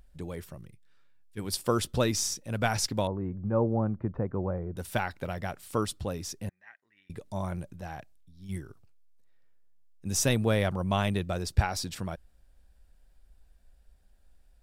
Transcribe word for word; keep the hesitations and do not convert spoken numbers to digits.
away from me. If it was first place in a basketball league, no one could take away the fact that I got first place in that league on that year. In the same way, I'm reminded by this passage from my